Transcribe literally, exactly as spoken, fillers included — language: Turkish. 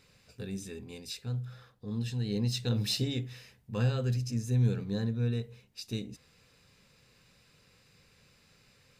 Bunları izledim yeni çıkan. Onun dışında yeni çıkan bir şeyi bayağıdır hiç izlemiyorum. Yani böyle işte